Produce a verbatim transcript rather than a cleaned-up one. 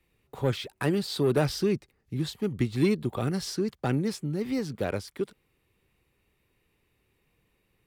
خۄش امہ سودا سۭتۍ یس مےٚ بجلی دکانس سۭتۍ پننس نٔوس گرس کیُت